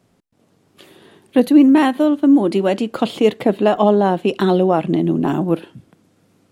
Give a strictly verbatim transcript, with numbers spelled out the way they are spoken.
Rydw i'n meddwl fy mod i wedi colli'r cyfle olaf i alw arnyn nhw nawr.